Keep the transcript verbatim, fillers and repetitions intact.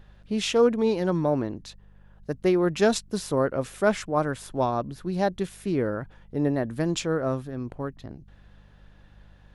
He showed me in a moment that they were just the sort of freshwater swabs we had to fear in an adventure of importance.